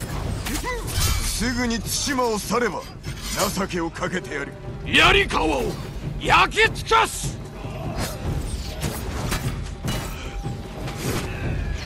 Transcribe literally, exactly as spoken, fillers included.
すぐに対馬を去れば情けをかけてやる。槍川を焼き尽かす。